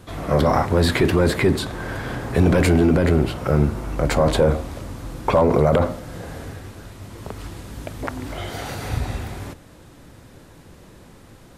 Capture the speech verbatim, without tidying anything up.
I was like, ah, where's the kids, where's the kids? In the bedrooms, in the bedrooms. And I tried to climb up the ladder.